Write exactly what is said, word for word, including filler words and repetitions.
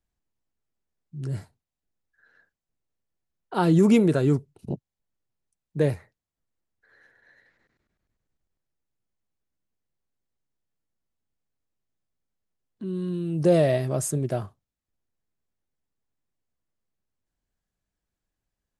네. 아, 육입니다. 육. 네. 음, 네, 맞습니다.